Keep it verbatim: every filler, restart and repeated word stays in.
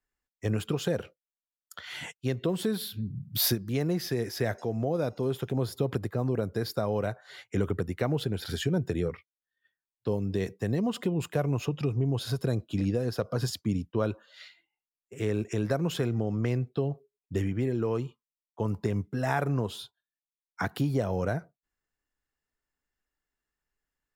en nuestro ser. Y entonces se viene y se, se acomoda todo esto que hemos estado platicando durante esta hora y lo que platicamos en nuestra sesión anterior, donde tenemos que buscar nosotros mismos esa tranquilidad, esa paz espiritual, el, el darnos el momento de vivir el hoy, contemplarnos aquí y ahora,